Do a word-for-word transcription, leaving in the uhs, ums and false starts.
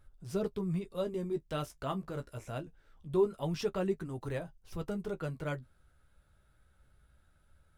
जर तुम्ही अनियमित तास काम करत असाल, दोन अंशकालिक नोकऱ्या, स्वतंत्र कंत्राट